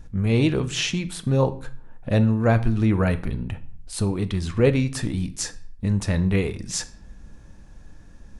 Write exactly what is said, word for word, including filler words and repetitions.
made of sheep's milk and rapidly ripened, so it is ready to eat in ten days.